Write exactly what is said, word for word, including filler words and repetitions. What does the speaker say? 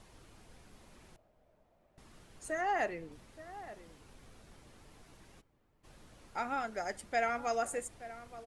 Sério? Sério? Aham, tipo, era uma avaliação,